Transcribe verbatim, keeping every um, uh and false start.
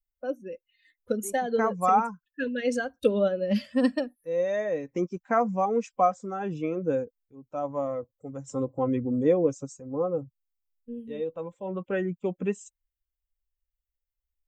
fazer. Quando Tem você é que adolescente, cavar. fica mais à toa, né? É, tem que cavar um espaço na agenda. Eu estava conversando com um amigo meu essa semana, e aí Uhum. eu estava falando para ele que eu preciso